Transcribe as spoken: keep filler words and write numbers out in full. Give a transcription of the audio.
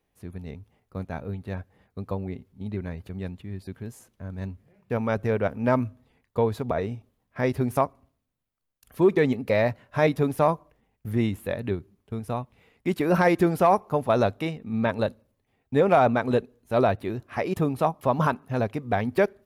sự vinh hiển. Con tạ ơn Cha, con cầu nguyện những điều này trong danh Chúa Giêsu Christ. Amen. Trong Ma-thi-ơ đoạn năm, câu số bảy, hay thương xót. Phước cho những kẻ hay thương xót, vì sẽ được thương xót. Cái chữ hay thương xót không phải là cái mạng lệnh. Nếu là mạng lệnh sẽ là chữ hãy thương xót. Phẩm hạnh hay là cái bản chất